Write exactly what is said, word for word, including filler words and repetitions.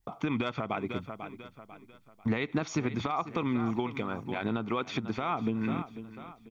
مدافع بعد كده لقيت نفسي في الدفاع اكتر من الجول كمان. يعني انا دلوقتي في الدفاع بن